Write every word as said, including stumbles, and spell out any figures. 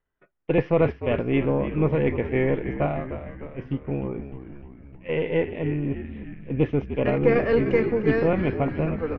Tres horas perdido, no sabía qué hacer, estaba así como de- eh, eh, en- El desesperado que, el que y, y jugué, todavía me faltan, perdón,